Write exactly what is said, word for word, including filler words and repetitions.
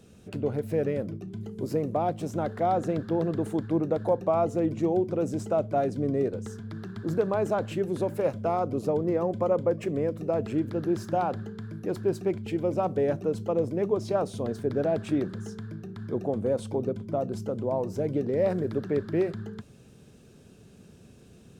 do referendo. Os embates na casa em torno do futuro da Copasa e de outras estatais mineiras. Os demais ativos ofertados à União para abatimento da dívida do Estado e as perspectivas abertas para as negociações federativas. Eu converso com o deputado estadual Zé Guilherme, do P P.